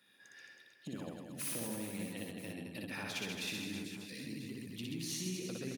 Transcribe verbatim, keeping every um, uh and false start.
you know, forming and, and, and pasturing to youth. Do you see a big